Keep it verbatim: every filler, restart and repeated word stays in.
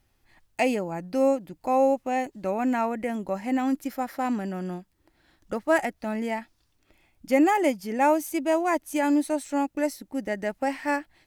eye wòado dukɔwo ƒe dɔwɔnawo ɖe ŋgɔ hena ŋutifafamenɔnɔ. Nɔƒe etɔ̃lia, Jenna le dzilawo si be woatia nusɔsrɔ̃ kple sukudede ƒe xa